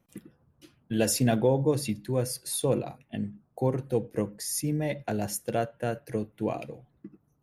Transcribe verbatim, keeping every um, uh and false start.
La sinagogo situas sola en korto proksime al la strata trotuaro.